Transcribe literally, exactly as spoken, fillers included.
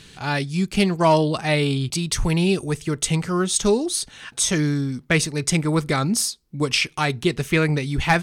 Uh, you can roll a d twenty with your Tinkerer's tools to basically tinker with guns, which I get the feeling that you have